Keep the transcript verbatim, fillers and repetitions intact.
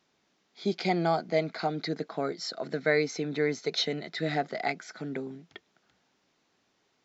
he cannot then come to the courts of the very same jurisdiction to have the acts condoned